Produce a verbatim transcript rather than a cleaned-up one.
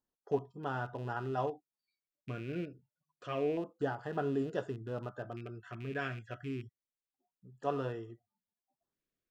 ผุดขึ้นมาตรงนั้น แล้วเหมือนเขาอยากให้มันลิงก์กับสิ่งเดิมอะ แต่มัน มันทำไม่ได้ครับพี่ ก็เลย